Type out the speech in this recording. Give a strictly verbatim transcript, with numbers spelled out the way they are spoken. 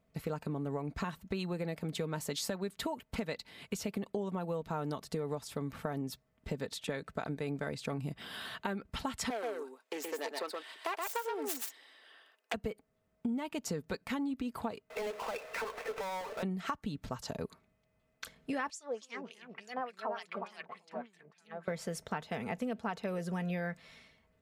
I feel like I'm on the wrong path. B, we're going to come to your message. So we've talked pivot. It's taken all of my willpower not to do a Ross from Friends pivot joke, but I'm being very strong here. Um, plateau is, is the, next the next one. one. That sounds a bit negative, but can you be quite in a quite comfortable and happy plateau? You absolutely can be. And then I would call it contentment, you know, versus plateauing. I think a plateau is when you're